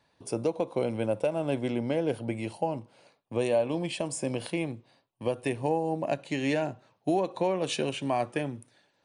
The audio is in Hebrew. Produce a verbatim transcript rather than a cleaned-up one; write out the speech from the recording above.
צדוק הכהן ונתן הנביא למלך בגיחון, ויעלו משם שמחים, ותהום הקריה, הוא הכל אשר שמעתם.